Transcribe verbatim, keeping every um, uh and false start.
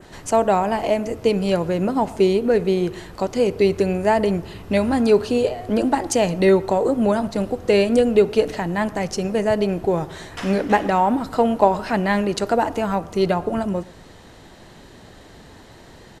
Sau đó là em sẽ tìm hiểu về mức học phí, bởi vì có thể tùy từng gia đình. Nếu mà nhiều khi những bạn trẻ đều có ước muốn học trường quốc tế nhưng điều kiện khả năng tài chính về gia đình của bạn đó mà không có khả năng để cho các bạn theo học thì đó cũng là một